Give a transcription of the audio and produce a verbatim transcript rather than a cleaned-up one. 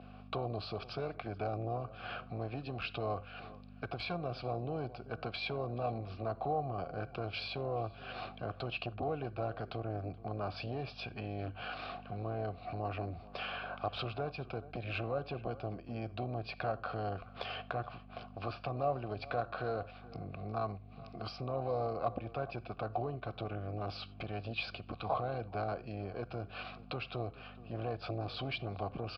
тонуса в церкви, да, но мы видим, что это все нас волнует, это все нам знакомо, это все точки боли, да, которые у нас есть, и мы можем обсуждать это, переживать об этом и думать, как, как восстанавливать, как нам снова обретать этот огонь, который у нас периодически потухает, да, и это то, что является насущным вопросом